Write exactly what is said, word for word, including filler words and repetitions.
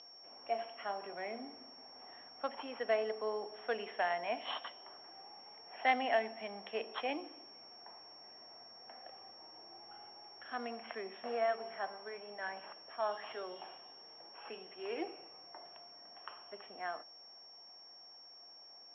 Guest powder room. Property is available, fully furnished. Semi-open kitchen. Coming through here, we have a really nice partial sea view, looking out